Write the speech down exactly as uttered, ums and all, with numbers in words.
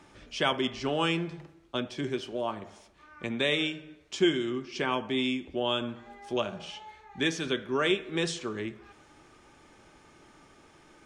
shall be joined unto his wife, and they two shall be one flesh. This is a great mystery